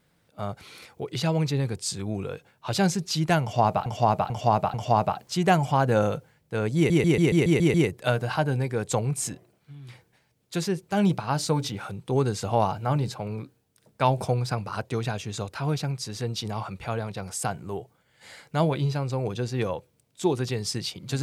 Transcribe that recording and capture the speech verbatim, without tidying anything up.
呃，我一下忘记那个植物了，好像是鸡蛋花吧，花吧，花吧，花吧，鸡蛋花的的叶叶叶叶叶叶叶呃的它的那个种子，嗯，就是当你把它收集很多的时候啊，然后你从高空上把它丢下去的时候，它会像直升机，然后很漂亮这样散落。然后我印象中，我就是有做这件事情，就是